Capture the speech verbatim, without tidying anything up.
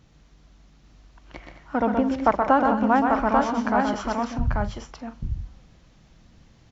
рубин спартак онлайн в хорошем качестве